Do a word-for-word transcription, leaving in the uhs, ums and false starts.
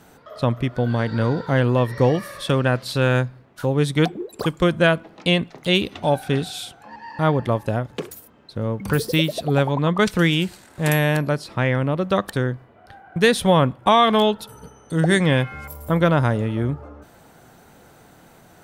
some people might know I love golf, so that's uh, always good to put that in a office. I would love that. So prestige level number three, and let's hire another doctor. This one, Arnold Runge. I'm gonna hire you.